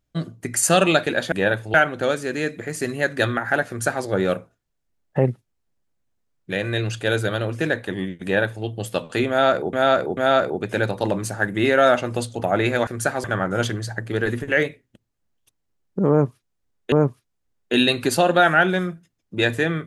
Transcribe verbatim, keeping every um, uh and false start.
تكسر لك الاشعه جايه لك في الاشعه المتوازيه ديت، بحيث ان هي تجمعها لك في مساحه صغيره. حلو. لان المشكله زي ما انا قلت لك، جايه لك خطوط مستقيمه وما وما وبالتالي تتطلب مساحه كبيره عشان تسقط عليها، وفي مساحه احنا ما عندناش المساحه الكبيره دي في العين. تمام. اللانكسار بقى يا معلم بيتم